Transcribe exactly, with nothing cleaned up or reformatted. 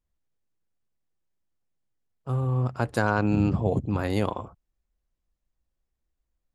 เอออาจารย์โหดไหมหรอ